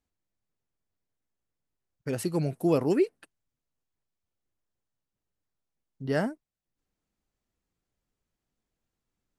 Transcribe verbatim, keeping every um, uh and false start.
Pero así como un cubo Rubik, ¿ya?